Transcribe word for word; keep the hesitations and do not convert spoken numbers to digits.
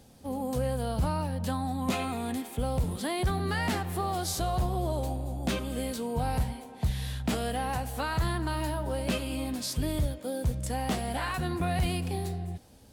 Where the heart don't run, it flows. Ain't no map for a soul this wide, but I find my way in a slip of the tide. I've been breaking